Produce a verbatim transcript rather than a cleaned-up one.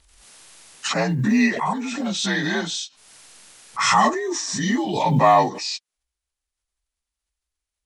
And B, I'm just gonna say this. How do you feel about